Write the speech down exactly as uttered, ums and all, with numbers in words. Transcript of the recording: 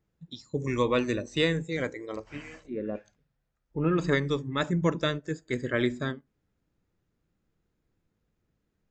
y hub global de la ciencia, la tecnología y el arte. Uno de los eventos más importantes que se realizan